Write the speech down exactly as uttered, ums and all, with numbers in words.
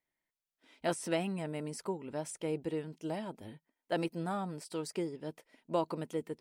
Jag svänger med min skolväska i brunt läder, där mitt namn står skrivet bakom ett litet